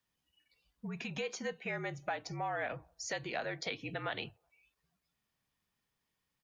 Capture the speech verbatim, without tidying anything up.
"We could get to the pyramids by tomorrow," said the other, taking the money.